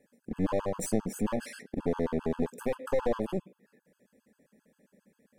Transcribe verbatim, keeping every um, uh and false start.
c'est une flèche très colorée.